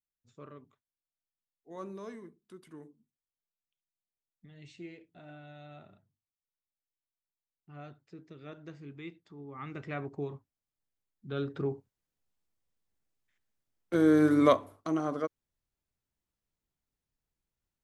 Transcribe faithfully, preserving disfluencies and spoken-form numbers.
اتفرج. one lie و two true. ماشي. آه هتتغدى في البيت وعندك لعب كورة، ده الترو. أه لا، انا هتغدى